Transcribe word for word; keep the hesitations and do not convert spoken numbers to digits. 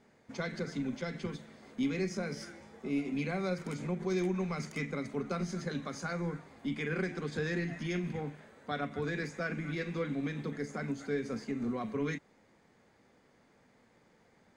Muchachas y muchachos, y ver esas eh, miradas, pues no puede uno más que transportarse hacia el pasado y querer retroceder el tiempo para poder estar viviendo el momento que están ustedes haciéndolo. Aprovechen.